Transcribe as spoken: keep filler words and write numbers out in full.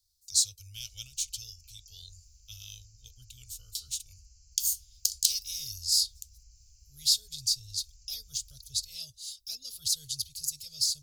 this open. Matt, why don't you tell people uh, what we're doing for our first one? It is Resurgence's Irish Breakfast Ale. I love Resurgence because they give us some